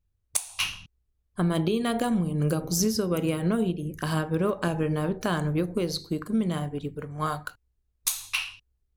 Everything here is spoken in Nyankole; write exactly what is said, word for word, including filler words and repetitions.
Amadiini agamwe nigakuza eizooba rya Nohiri aha biro abiri na bitaano by'okwezi kwa ikumi n'abiri buri mwaka.